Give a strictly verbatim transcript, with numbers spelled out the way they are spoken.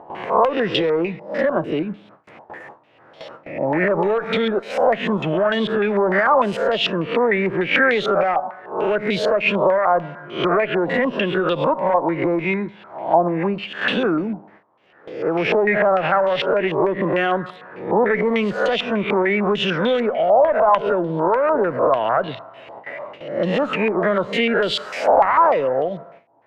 protege, Timothy. And we have worked through sessions one and two. We're now in session three. If you're curious about what these sessions are, I direct your attention to the bookmark we gave you on week two. It will show you kind of how our study is broken down. We're beginning session three, which is really all about the Word of God. And this week we're going to see the style